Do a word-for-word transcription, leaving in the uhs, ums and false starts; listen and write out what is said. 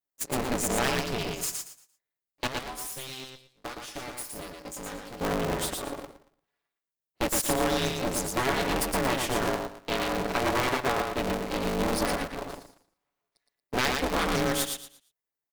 It's my case. L C Buckshot is ninety-one years old. His story is very inspirational, and I read about it in news articles. ninety-one years